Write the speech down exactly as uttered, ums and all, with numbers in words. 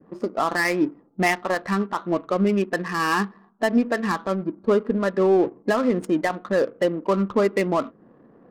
รู้สึกอะไรแม้กระทั่งปักหมดก็ไม่มีปัญหาแต่มีปัญหาตอนหยิบถ้วยขึ้นมาดูแล้วเห็นสีดำเคลอะเต็มก้นถ้วยไปหมด